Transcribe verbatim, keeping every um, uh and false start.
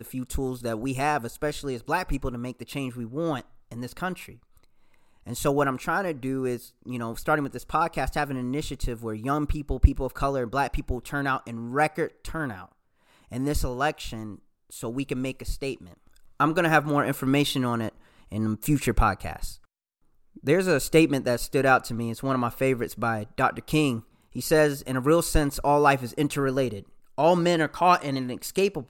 the few tools that we have, especially as black people, to make the change we want in this country. And so what I'm trying to do is, you know, starting with this podcast, have an initiative where young people, people of color, and black people turn out in record turnout in this election so we can make a statement. I'm going to have more information on it in future podcasts. There's a statement that stood out to me. It's one of my favorites by Doctor King. He says, in a real sense, all life is interrelated. All men are caught in an inescapable